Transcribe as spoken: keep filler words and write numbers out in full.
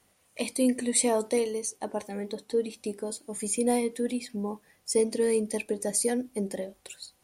Esto incluye a hoteles, apartamentos turísticos, oficinas de turismo, centro de interpretación, entre otros.